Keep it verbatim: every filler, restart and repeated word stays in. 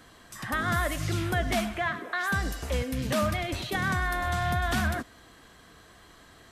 Hari Kemerdekaan Indonesia.